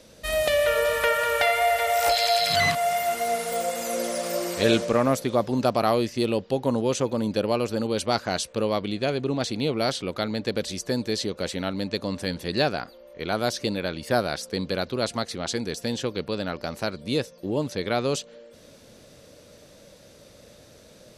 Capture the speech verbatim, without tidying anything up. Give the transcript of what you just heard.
El pronóstico apunta para hoy cielo poco nuboso con intervalos de nubes bajas, probabilidad de brumas y nieblas localmente persistentes y ocasionalmente con cencellada, heladas generalizadas, temperaturas máximas en descenso que pueden alcanzar diez u once grados